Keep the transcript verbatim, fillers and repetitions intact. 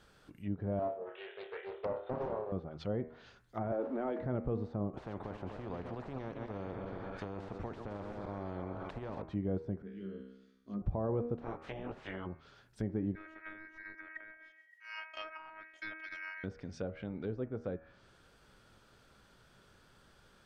you could have those lines, right? Uh, now I kind of pose the same, same question to you. Like, looking at the, the support staff on T L, do you guys think that you're on par with the top teams? Do you think that you... Misconception. There's like this idea